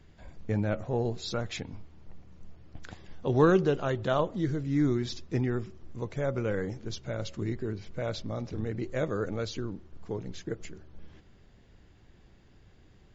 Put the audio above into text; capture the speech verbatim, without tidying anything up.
in that whole section. A word that I doubt you have used in your vocabulary this past week or this past month or maybe ever unless you're quoting Scripture.